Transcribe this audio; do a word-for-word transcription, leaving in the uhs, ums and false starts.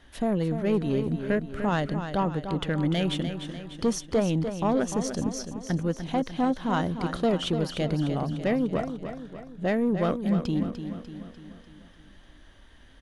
fairly radiating her pride and dogged determination, disdained all assistance, and with head held high declared she was getting along very well, very well indeed.